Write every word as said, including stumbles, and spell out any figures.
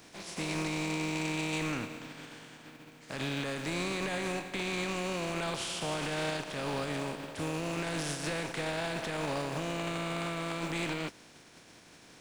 الذين يقيمون الصلاة ويؤتون الزكاة وهم